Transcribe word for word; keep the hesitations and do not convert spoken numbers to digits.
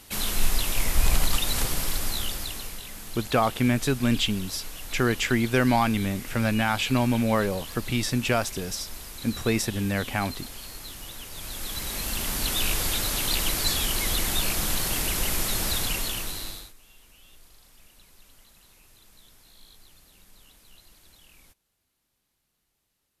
with documented lynchings to retrieve their monument from the National Memorial for Peace and Justice and place it in their county.